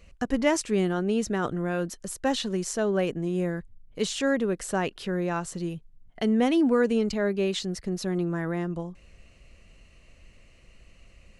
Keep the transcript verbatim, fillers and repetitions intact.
A pedestrian on these mountain roads, especially so late in the year, is sure to excite curiosity, and many were the interrogations concerning my ramble.